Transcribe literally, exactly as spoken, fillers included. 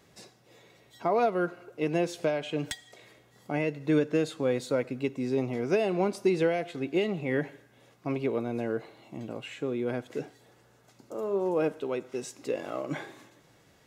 However, in this fashion, I had to do it this way so I could get these in here. Then, once these are actually in here, let me get one in there and I'll show you. I have to, oh, I have to wipe this down.